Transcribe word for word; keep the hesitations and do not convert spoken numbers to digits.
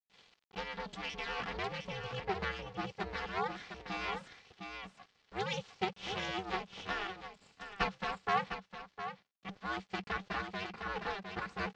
Right now, another thing to keep in mind is the metal is, is really thick shades of alfalfa and really thick alfalfa called uh, Proxima